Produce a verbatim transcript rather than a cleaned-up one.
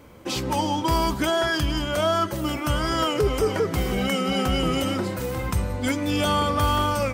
Bulduk ey emrimiz dünyalar